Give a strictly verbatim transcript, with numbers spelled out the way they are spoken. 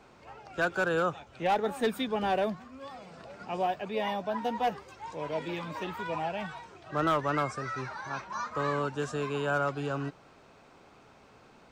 क्या कर रहे हो यार? बस सेल्फी बना रहा हूँ। अब अभी आए हैं बंधन पर और अभी हम सेल्फी बना रहे हैं। बनाओ बनाओ सेल्फी। तो जैसे कि यार अभी हम